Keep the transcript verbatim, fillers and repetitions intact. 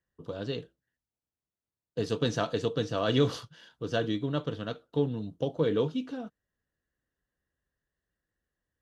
lo puede hacer. Eso pensaba, eso pensaba yo. O sea, yo digo, una persona con un poco de lógica.